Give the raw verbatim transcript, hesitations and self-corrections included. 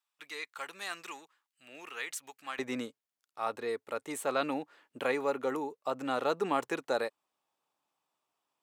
ಕಡ್ಮೆ ಅಂದ್ರೂ ಮೂರ್ ರೈಡ್ಸ್ ಬುಕ್ ಮಾಡಿದೀನಿ, ಆದ್ರೆ ಪ್ರತೀ ಸಲನೂ ಡ್ರೈವರ್ಗಳು ಅದ್ನ ರದ್ದ್ ಮಾಡ್ತಿರ್ತಾರೆ.